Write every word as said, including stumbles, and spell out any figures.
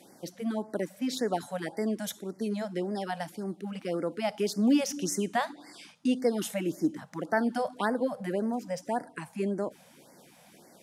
estén ao preciso e bajo el atento escrutinio de unha evaluación pública europea que es muy exquisita y que nos felicita. Por tanto, algo debemos de estar haciendo